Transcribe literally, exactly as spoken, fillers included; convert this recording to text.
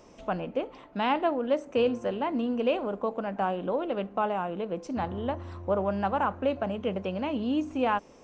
பண்ணிவிட்டு மேலே உள்ள ஸ்கேல்ஸ் எல்லாம் நீங்களே ஒரு கோகோனட் ஆயிலோ இல்லை வெட்பாலை ஆயிலோ வச்சு நல்லா ஒரு ஒன் ஹவர் அப்ளை பண்ணிவிட்டு எடுத்திங்கன்னா ஈஸியாக